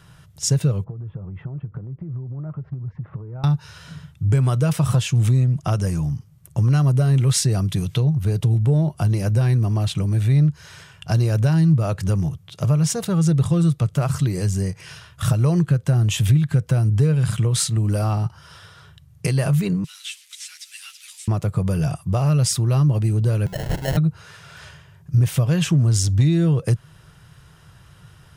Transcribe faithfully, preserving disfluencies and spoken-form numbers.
ספר הקודש הראשון שקניתי, והוא מונח אצלי בספרייה במדף החשובים עד היום. אמנם עדיין לא סיימתי אותו, ואת רובו אני עדיין ממש לא מבין, אני עדיין בהקדמות. אבל הספר הזה בכל זאת פתח לי איזה חלון קטן, שביל קטן, דרך לא סלולה, להבין משהו קצת מעט בחוכמת הקבלה. בעל הסולם, רבי יהודה הלוי, מפרש ומסביר את